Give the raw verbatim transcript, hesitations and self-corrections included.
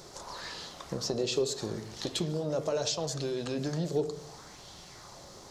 Donc c'est des choses que, que tout le monde n'a pas la chance de, de, de vivre.